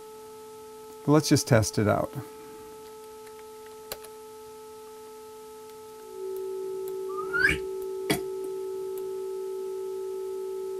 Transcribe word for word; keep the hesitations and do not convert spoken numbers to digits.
But let's just test it out.